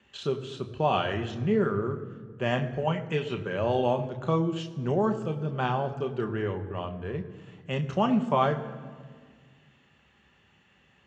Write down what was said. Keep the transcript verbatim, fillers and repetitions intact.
of supplies nearer than Point Isabel on the coast north of the mouth of the Rio Grande, and twenty-five